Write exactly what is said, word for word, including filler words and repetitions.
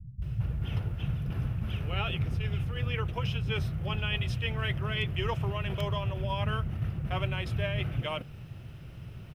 Well, you can see the three liter pushes this one ninety Stingray great. Beautiful running boat on the water. Have a nice day, and God